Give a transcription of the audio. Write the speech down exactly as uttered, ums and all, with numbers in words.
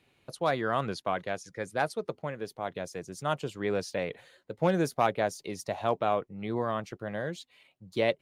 That's why you're on this podcast, is because that's what the point of this podcast is. It's not just real estate. The point of this podcast is to help out newer entrepreneurs get